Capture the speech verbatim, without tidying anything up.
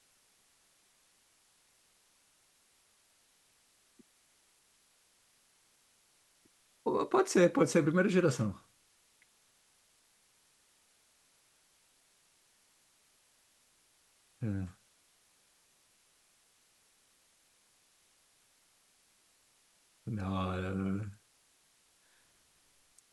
Pô, pode ser, pode ser a primeira geração. É. Da hora, da hora.